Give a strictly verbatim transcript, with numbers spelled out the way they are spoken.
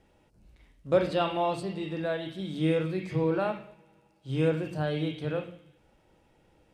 Bir jamoasi dedilarki, yerni ko'lab, yerni tagiga kirib